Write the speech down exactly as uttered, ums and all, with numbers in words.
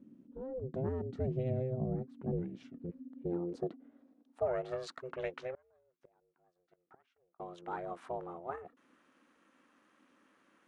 "I'm glad to hear your explanation," he answered, "for it has completely removed the unpleasant impression caused by your former wife."